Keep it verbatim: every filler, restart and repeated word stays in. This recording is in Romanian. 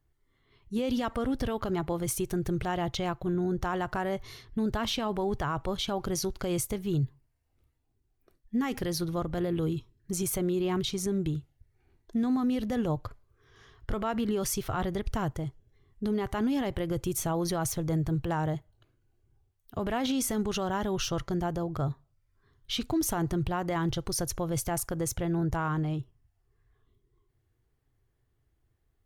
Ieri i-a părut rău că mi-a povestit întâmplarea aceea cu nunta, la care nuntașii au băut apă și au crezut că este vin. N-ai crezut vorbele lui, zise Miriam și zâmbi. Nu mă mir deloc. Probabil Iosif are dreptate. Dumneata nu erai pregătit să auzi o astfel de întâmplare. Obrajii se îmbujorară ușor când adăugă. Și cum s-a întâmplat de a început să-ți povestească despre nunta Anei?